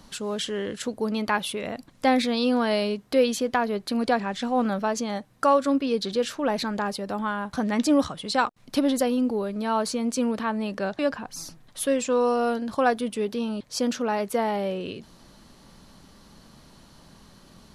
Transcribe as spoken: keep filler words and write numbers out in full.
说是出国念大学，但是因为对一些大学经过调查之后呢，发现高中毕业直接出来上大学的话很难进入好学校，特别是在英国你要先进入他的那个 U C A S， 所以说后来就决定先出来再